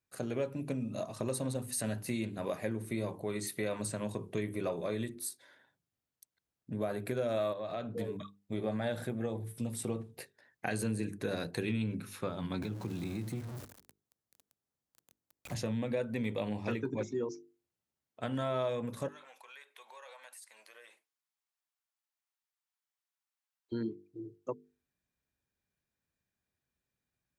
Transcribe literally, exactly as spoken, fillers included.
خلي بالك ممكن اخلصها مثلا في سنتين، ابقى حلو فيها وكويس فيها، مثلا واخد تويفل او ايلتس، وبعد كده اقدم بقى ويبقى معايا خبرة، وفي نفس الوقت عايز انزل ت- تريننج في مجال كليتي، عشان ما اجي اقدم يبقى انت مؤهلي بتدرس كويس. ايه اصلا؟ انا متخرج من كلية تجارة جامعة اسكندرية. مم. طب